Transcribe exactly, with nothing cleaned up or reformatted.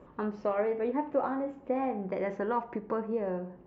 I'm sorry but you have to understand that there's a lot of people here